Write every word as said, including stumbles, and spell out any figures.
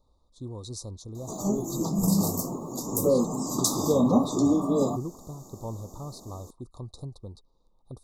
She was essentially a heritage soul, who looked back upon her past life with contentment